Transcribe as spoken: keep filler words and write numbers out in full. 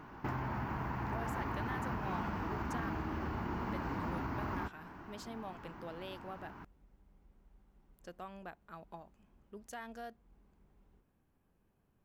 บริษัทก็น่าจะมองลูกจ้างเป็นมนุษย์บ้างนะคะไม่ใช่มองเป็นตัวเลขว่าแบบจะต้องแบบเอาออกลูกจ้างก็